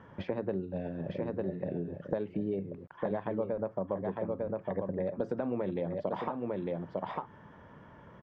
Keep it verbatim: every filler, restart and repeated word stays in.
المشاهد المشاهد القتال فيه حاجه حلوه كده، فبرضه حلوه كده، فحاجات اللي بس ده ممل يعني بصراحه، ده ممل يعني بصراحه